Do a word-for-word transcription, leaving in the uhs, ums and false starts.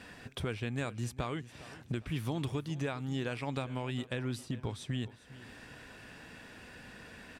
octogénaire disparu depuis vendredi dernier. La gendarmerie, elle aussi, poursuit